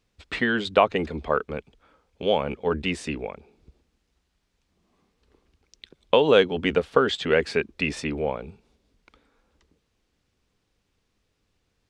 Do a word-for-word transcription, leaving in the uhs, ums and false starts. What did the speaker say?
Piers Docking Compartment one, or D C one. Oleg will be the first to exit D C one.